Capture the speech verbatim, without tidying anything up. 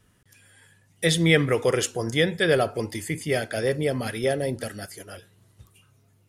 Es miembro correspondiente de la Pontificia Academia Mariana Internacional.